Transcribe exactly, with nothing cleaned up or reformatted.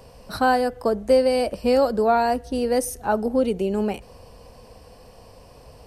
އަޚާއަށް ކޮށްދެވޭ ހެޔޮ ދުޢާއަކީ ވެސް އަގުހުރި ދިނުމެއް